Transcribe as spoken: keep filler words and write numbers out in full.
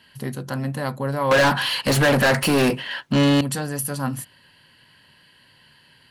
Estoy totalmente de acuerdo. Ahora es verdad que muchos de estos ancianos